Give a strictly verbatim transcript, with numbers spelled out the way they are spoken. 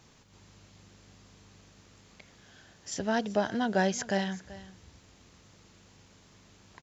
свадьба ногайская